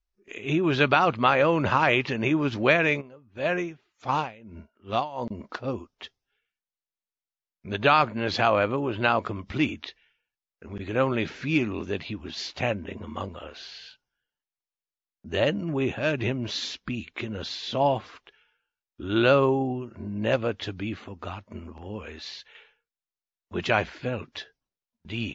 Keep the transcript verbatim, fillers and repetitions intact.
He was about my own height, and he was wearing a very fine long coat. The darkness, however, was now complete, and we could only feel that he was standing among us. Then we heard him speak in a soft, low, never-to-be-forgotten voice, which I felt deep